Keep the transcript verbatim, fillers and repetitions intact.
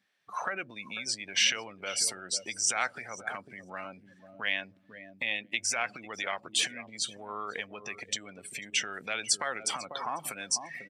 incredibly easy to show investors exactly how the company run ran and exactly where the opportunities were and what they could do in the future. That inspired a ton of confidence.